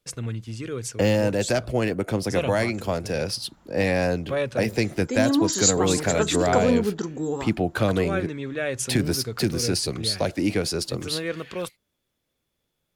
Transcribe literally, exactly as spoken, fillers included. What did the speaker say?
And at that point, it becomes like a bragging contest. And I think that that's what's going to really kind of drive people coming to the, to the systems, like the ecosystems.